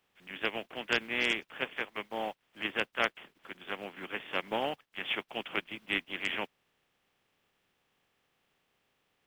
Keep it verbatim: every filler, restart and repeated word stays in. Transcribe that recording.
Nous avons condamné très fermement les attaques que nous avons vues récemment, bien sûr contre des dirigeants